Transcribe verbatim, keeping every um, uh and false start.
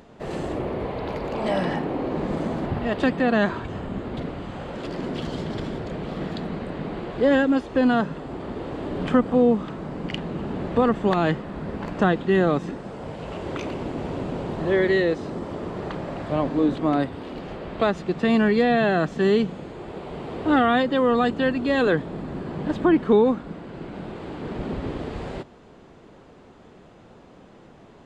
Yeah, yeah, check that out. Yeah, it must have been a triple butterfly type deals. There it is. If I don't lose my plastic container. Yeah, see? Alright, they were right there together. That's pretty cool.